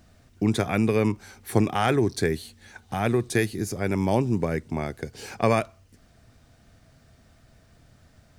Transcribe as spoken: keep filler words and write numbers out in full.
unter anderem von Alutech. Alutech ist eine Mountainbike-Marke. Aber